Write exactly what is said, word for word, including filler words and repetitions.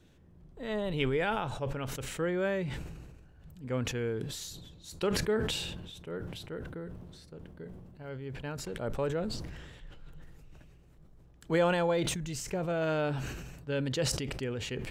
And here we are, hopping off the freeway, going to Stuttgart, Stutt, Stuttgart, Stuttgart, however you pronounce it, I apologise. We're on our way to discover the Majestic dealership